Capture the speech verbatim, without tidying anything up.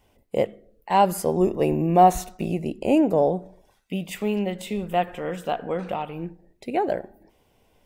it absolutely must be the angle between the two vectors that we're dotting together.